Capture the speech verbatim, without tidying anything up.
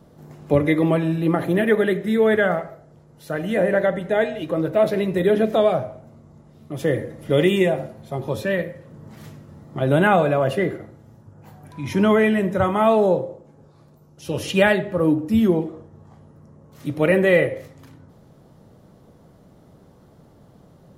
Porque como el imaginario colectivo era, salías de la capital y cuando estabas en el interior ya estabas, no sé, Florida, San José, Maldonado, La Valleja. Y si uno ve el entramado social, productivo, y por ende